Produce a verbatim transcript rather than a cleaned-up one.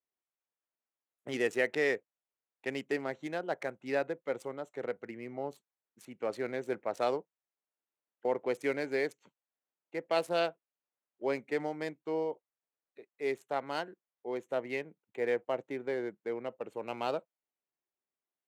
Y decía que que ni te imaginas la cantidad de personas que reprimimos situaciones del pasado por cuestiones de esto. ¿Qué pasa o en qué momento e está mal o está bien querer partir de de una persona amada?